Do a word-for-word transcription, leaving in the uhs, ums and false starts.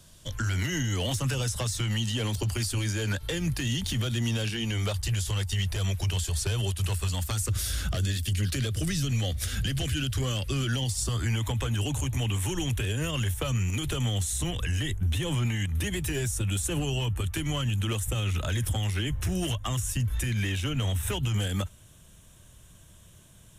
Le mur. On s'intéressera ce midi à l'entreprise cerisienne M T I qui va déménager une partie de son activité à Montcoutan-sur-Sèvre tout en faisant face à des difficultés d'approvisionnement. Les pompiers de Thouars, eux, lancent une campagne de recrutement de volontaires. Les femmes, notamment, sont les bienvenues. D V T S de Sèvres Europe témoignent de leur stage à l'étranger pour inciter les jeunes à en faire de même.